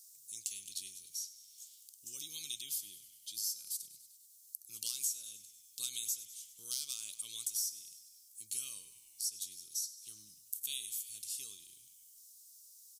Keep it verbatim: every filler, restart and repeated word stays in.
and came to Jesus. What do you want me to do for you? Jesus asked him. And the blind said, blind man said, Rabbi, I want to see. And go, said Jesus. Your faith had healed you.